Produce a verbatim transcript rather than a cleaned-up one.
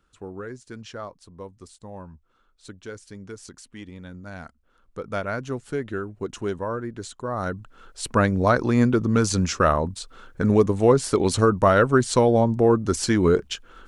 were raised in shouts above the storm, suggesting this expedient and that. But that agile figure, which we have already described, sprang lightly into the mizzen shrouds, and with a voice that was heard by every soul on board the Sea Witch,